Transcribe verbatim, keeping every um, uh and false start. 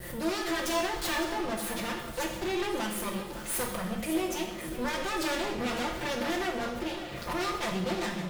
ଦୁଇ ହଜାର ଚଉଦ ମସିହା ଏପ୍ରିଲ ମାସରେ ସେ କହିଥିଲେ ଯେ ମୋଦି ଜଣେ ଭଲ ପ୍ରଧାନମନ୍ତ୍ରୀ ହୋଇପାରିବେ ନାହିଁ।